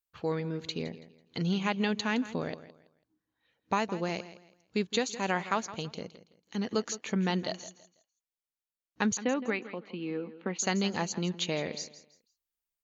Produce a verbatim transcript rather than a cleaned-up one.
before we moved here, and he had no time for it. By the way, we've just had our house painted, and it looks tremendous. I'm so grateful to you for sending us new chairs.